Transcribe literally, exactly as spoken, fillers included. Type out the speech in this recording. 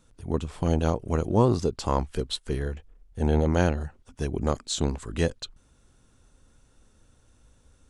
They were to find out what it was that Tom Phipps feared, and in a manner that they would not soon forget.